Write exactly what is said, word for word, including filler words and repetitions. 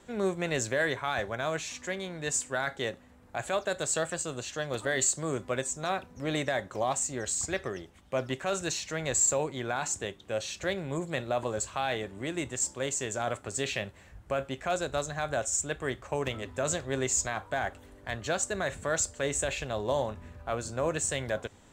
Movement is very high. When I was stringing this racket, I felt that the surface of the string was very smooth, but it's not really that glossy or slippery. But because the string is so elastic, the string movement level is high, it really displaces out of position. But because it doesn't have that slippery coating, it doesn't really snap back. And just in my first play session alone, I was noticing that the